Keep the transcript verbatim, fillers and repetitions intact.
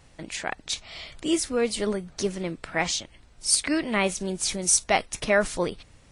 and trudge. These words really give an impression. Scrutinize means to inspect carefully,